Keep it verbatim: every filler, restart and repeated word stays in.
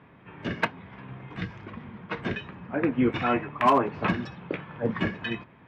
I think you have found your calling, son. I, I